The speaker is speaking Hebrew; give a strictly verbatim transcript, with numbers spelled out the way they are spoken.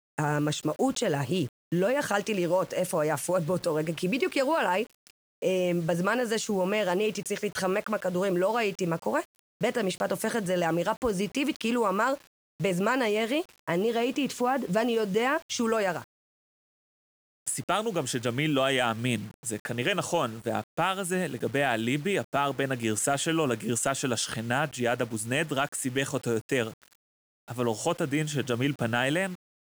המשמעות שלה היא, לא יכלתי לראות איפה היה פואד באותו רגע, כי בדיוק ירו עליי, בזמן הזה שהוא אומר, אני הייתי צריך להתחמק מהכדורים, לא ראיתי מה קורה, בית המשפט הופך את זה לאמירה פוזיטיבית, כאילו הוא אמר, בזמן הירי, אני ראיתי את פואד, ואני יודע שהוא לא ירה. סיפרנו גם שג'מיל לא היה אמין, זה כנראה נכון, והפער הזה לגבי האליבי, הפער בין הגרסה שלו לגרסה של השכנה, ג'יהאד אבו זנד, רק סיבך אותו יותר. אבל עורכות הדין שג'מיל פנה אליהם,